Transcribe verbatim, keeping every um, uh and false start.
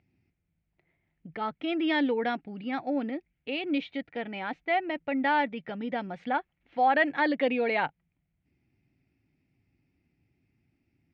गाह्कें दियां लोड़ां पूरियां होन, एह् निश्चत करने आस्तै में भंडार दी कमी दा मसला फौरन हल्ल करी ओड़ेआ।